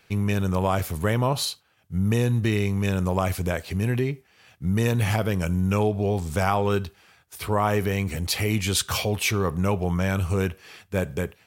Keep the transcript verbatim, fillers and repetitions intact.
men in the life of Ramos, men being men in the life of that community, men having a noble, valid, thriving, contagious culture of noble manhood that that